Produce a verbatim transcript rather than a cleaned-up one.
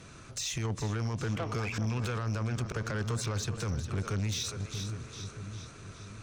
Și o problemă pentru că nu de randamentul pe care toți îl așteptăm. Cred că nici